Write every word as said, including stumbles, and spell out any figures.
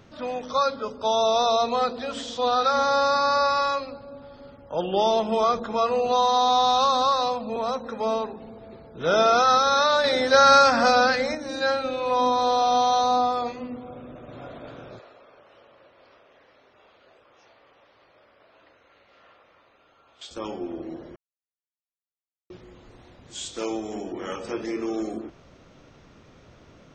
قد قامت الصلاة الله أكبر الله أكبر لا إله إلا الله. استووا استووا اعتدلوا